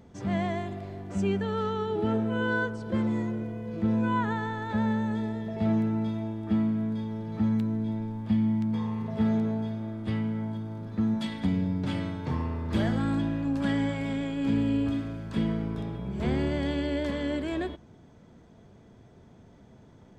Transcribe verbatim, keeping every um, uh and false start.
See the world spinning round. Well on the way, head in a